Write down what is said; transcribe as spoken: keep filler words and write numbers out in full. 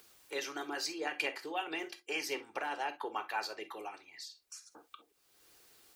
És una masia que actualment és emprada com a casa de colònies.